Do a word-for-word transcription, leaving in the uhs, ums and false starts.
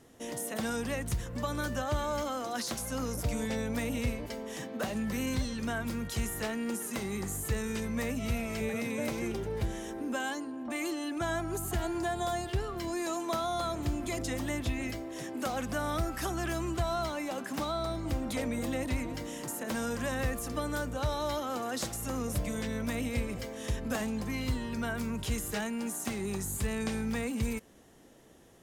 Sen öğret bana da aşksız gülmeyi, ben bilmem ki sensiz sevmeyi. Ben bilmem senden ayrı uyumam geceleri, darda kalırım da yakmam gemileri. Sen öğret bana da aşksız gülmeyi, ben bilmem ki sensiz sevmeyi.